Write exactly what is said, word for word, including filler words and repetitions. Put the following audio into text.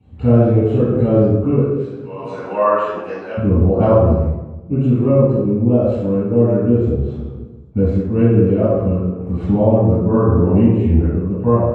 Causing of certain kinds of goods. Both a large and inevitable outlay, which is relatively less for a larger business, as the greater the output, the smaller the burden on each unit of the product.